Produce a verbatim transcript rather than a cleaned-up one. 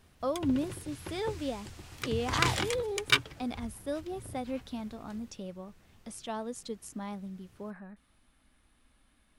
Oh, Missus Sylvia, here I is. And as Sylvia set her candle on the table, Estralla stood smiling before her.